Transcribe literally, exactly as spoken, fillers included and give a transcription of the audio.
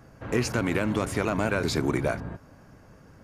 Está mirando hacia la mara de seguridad.